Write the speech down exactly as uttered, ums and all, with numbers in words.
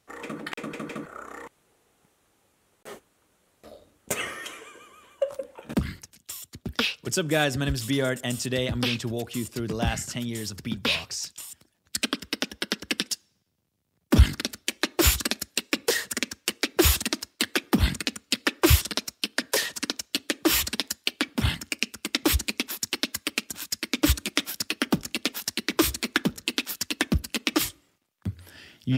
What's up guys, my name is Beard and today I'm going to walk you through the last ten years of beatbox. You